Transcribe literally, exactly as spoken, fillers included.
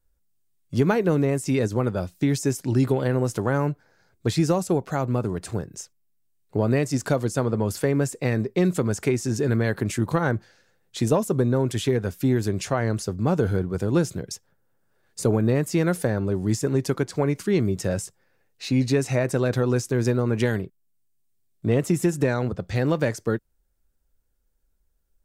You might know Nancy as one of the fiercest legal analysts around, but she's also a proud mother of twins. While Nancy's covered some of the most famous and infamous cases in American true crime, she's also been known to share the fears and triumphs of motherhood with her listeners. So when Nancy and her family recently took a twenty-three and me test, she just had to let her listeners in on the journey. Nancy sits down with a panel of experts